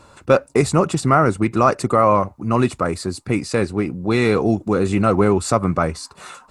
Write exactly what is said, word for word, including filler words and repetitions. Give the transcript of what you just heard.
But it's not just Mariners. We'd like to grow our knowledge base. As Pete says, we, we're all, as you know, we're all Southern based.